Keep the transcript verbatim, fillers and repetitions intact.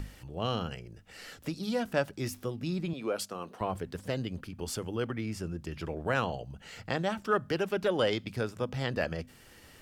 line. The E F F is the leading U S nonprofit defending people's civil liberties in the digital realm, and after a bit of a delay because of the pandemic,